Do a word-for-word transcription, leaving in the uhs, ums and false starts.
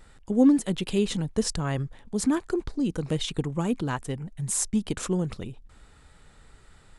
A woman's education at this time was not complete unless she could write Latin and speak it fluently.